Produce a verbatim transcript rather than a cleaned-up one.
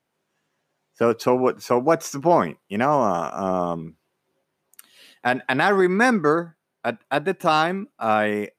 So, so what, so what's the point, you know? Uh, um, and, and I remember at, at the time, I,